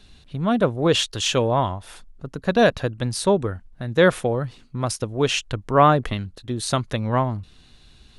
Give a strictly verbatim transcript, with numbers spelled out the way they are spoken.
He might have wished to show off, but the cadet had been sober, and therefore he must have wished to bribe him to do something wrong.